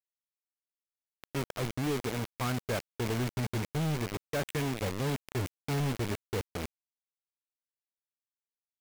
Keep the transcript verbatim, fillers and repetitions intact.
ideas and concepts so that we can continue the discussion, the links, and the description.